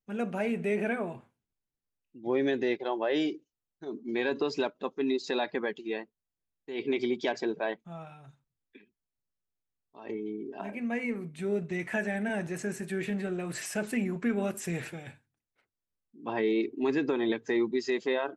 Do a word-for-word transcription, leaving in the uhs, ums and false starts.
मतलब भाई देख रहे हो? वही मैं देख रहा हूँ भाई। मेरा दोस्त लैपटॉप पे न्यूज चला के बैठ गया है देखने के लिए क्या चल रहा है। हाँ। भाई यार। लेकिन भाई जो देखा जाए ना, जैसे सिचुएशन चल रहा है उस हिसाब से यूपी बहुत सेफ है। भाई मुझे तो नहीं लगता यूपी सेफ है यार।